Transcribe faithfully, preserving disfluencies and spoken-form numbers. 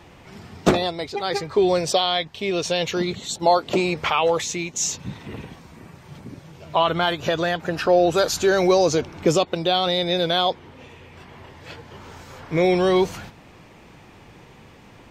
And makes it nice and cool inside. Keyless entry, smart key, power seats, automatic headlamp controls. That steering wheel as it goes up and down and in and out. Moonroof.